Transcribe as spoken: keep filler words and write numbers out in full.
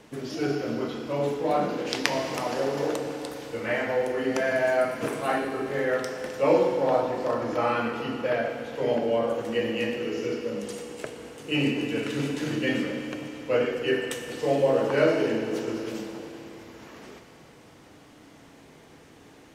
The system, which is those projects that we talked about earlier, the manhole rehab, the pipe repair, those projects are designed to keep that storm water from getting into the system any, to, to begin with. But if, if the storm water does get into the system,